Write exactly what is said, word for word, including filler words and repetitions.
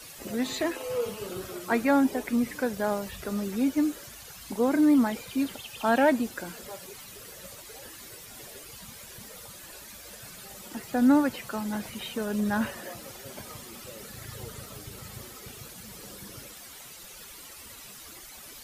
выше. А я вам так и не сказала, что мы едем в горный массив Арабика. Остановочка у нас еще одна.